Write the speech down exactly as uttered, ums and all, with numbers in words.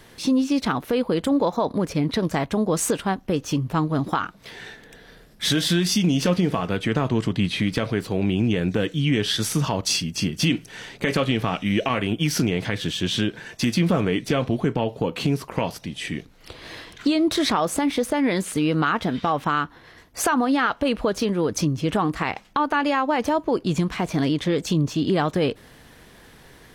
悉尼机场飞回中国后，目前正在中国四川被警方问话。实施悉尼宵禁法的绝大多数地区将会从明年的一月十四号起解禁。该宵禁法于二零一四年开始实施，解禁范围将不会包括 Kings Cross 地区。因至少三十三人死于麻疹爆发，萨摩亚被迫进入紧急状态。澳大利亚外交部已经派遣了一支紧急医疗队。